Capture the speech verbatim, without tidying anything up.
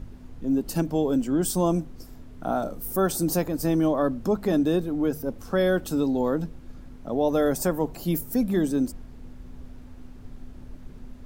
in the temple in Jerusalem. Uh, First and Second Samuel are bookended with a prayer to the Lord. Uh, while there are several key figures in